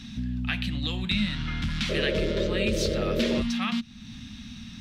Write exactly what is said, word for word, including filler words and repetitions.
I can load in and I can play stuff on top